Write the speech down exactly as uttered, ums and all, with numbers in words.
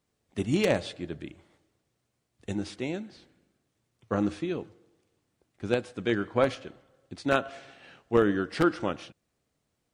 did he ask you to be? In the stands or on the field? Because that's the bigger question. It's not where your church wants you.